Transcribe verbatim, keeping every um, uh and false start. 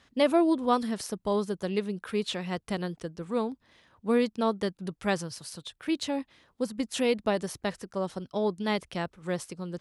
Never would one have supposed that a living creature had tenanted the room, were it not that the presence of such a creature was betrayed by the spectacle of an old nightcap resting on the